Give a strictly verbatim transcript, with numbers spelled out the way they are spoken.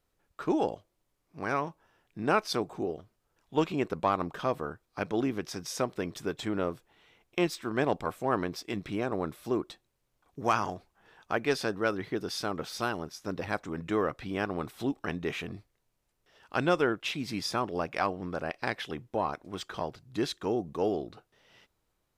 Cool. Well, not so cool. Looking at the bottom cover, I believe it said something to the tune of instrumental performance in piano and flute. Wow, I guess I'd rather hear the sound of silence than to have to endure a piano and flute rendition. Another cheesy sound-alike album that I actually bought was called Disco Gold.